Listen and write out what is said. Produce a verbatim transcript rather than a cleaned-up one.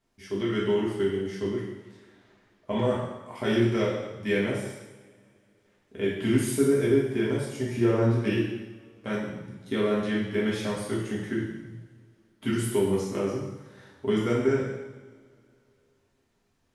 olur ve doğru söylemiş olur. Ama hayır da diyemez. E, dürüstse de evet diyemez çünkü yalancı değil. Ben yalancıyım deme şansı yok çünkü dürüst olması lazım. O yüzden de